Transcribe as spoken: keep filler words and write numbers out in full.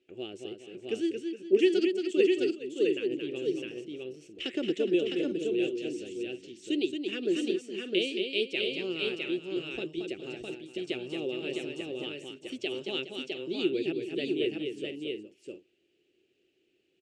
话是，可是我觉得这个最这个最难的地方是难的地方是什么？他根本就没有，他根本就没有计算，所以你他们是他们 A A 讲话 ，A 讲话，换 B 讲话，换 B 讲话完，换 C 讲话 ，C 讲话，你以为他们在念，他们在念。